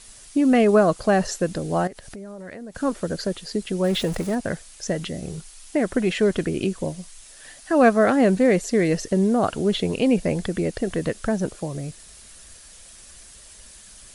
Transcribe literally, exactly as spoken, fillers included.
"You may well class the delight, the honor, and the comfort of such a situation together," said Jane. "They are pretty sure to be equal. However, I am very serious in not wishing anything to be attempted at present for me."